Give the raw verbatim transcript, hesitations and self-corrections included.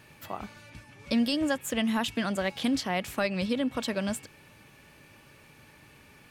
vor. Im Gegensatz zu den Hörspielen unserer Kindheit folgen wir hier den Protagonisten